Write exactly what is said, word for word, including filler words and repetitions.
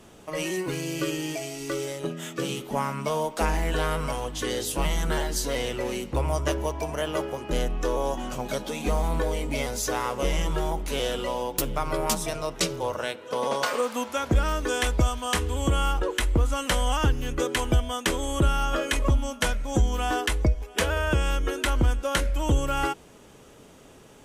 Vivir, y cuando cae la noche suena el celu y como de costumbre lo contesto, aunque tú y yo muy bien sabemos que lo que estamos haciendo es incorrecto. Pero tú estás grande, estás madura, pasan los años y te pones madura, baby, ¿cómo te cura? Yeah, mientras me tortura.